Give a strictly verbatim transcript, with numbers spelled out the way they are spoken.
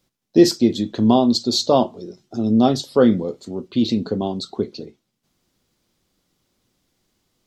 This gives you commands to start with and a nice framework for repeating commands quickly.